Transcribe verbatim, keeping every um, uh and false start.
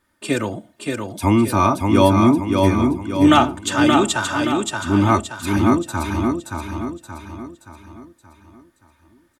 개로, 개로, 정사, 정사 영유, 영유, 영유, 문학, 자유, 자유, 자유, 문학, 자유, 자유, 자유, 자유, 자유, 자유.